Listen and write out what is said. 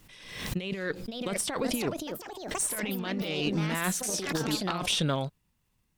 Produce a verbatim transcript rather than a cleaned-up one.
Nader, Nader let's start with let's you. Start with you. Starting Monday, masks will be optional.